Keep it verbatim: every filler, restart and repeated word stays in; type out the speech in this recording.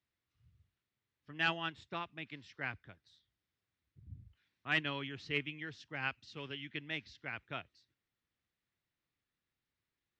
From now on, stop making scrap cuts. I know you're saving your scrap so that you can make scrap cuts.